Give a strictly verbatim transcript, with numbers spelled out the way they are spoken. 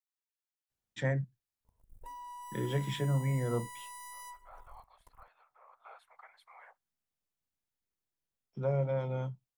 شان. جاكي شان ومين يا ربي؟ اللي هو جوست رايدر ده، ولا اسمه كان اسمه ايه؟ لا لا لا.